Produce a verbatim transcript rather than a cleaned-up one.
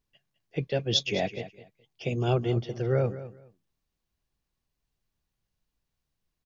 picked up his jacket, came out into the road.